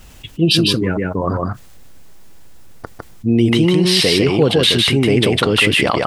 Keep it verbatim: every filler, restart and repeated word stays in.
听什么比较多？你听谁或者是听哪种歌曲比较